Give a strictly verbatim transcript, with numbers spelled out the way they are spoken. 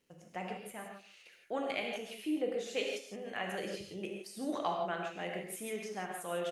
Also, da gibt's ja unendlich viele Geschichten. Also, ich le suche auch manchmal gezielt nach solchen